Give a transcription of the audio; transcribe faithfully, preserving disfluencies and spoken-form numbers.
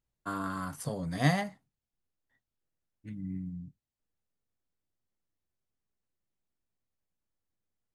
ああ、そうね。うん。